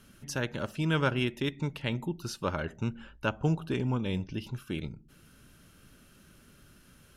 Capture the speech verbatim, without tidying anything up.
zeigen affine Varietäten kein gutes Verhalten, da Punkte im Unendlichen fehlen.